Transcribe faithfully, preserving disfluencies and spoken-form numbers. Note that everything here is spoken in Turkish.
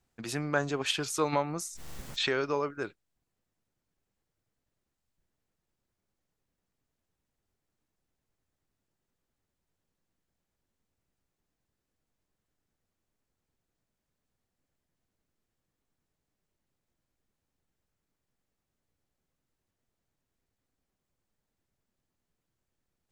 Bizim bence başarısız olmamız şey de olabilir.